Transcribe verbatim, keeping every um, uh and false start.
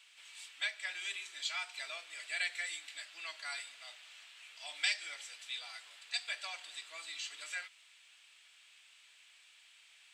Meg kell őrizni és át kell adni a gyerekeinknek, unokáinknak a megőrzött világot. Ebbe tartozik az is, hogy az ember